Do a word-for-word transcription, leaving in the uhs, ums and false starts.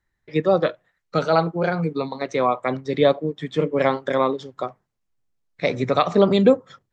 gitu agak bakalan kurang gitu loh, mengecewakan. Jadi aku jujur kurang terlalu suka kayak gitu. Kalau film Indo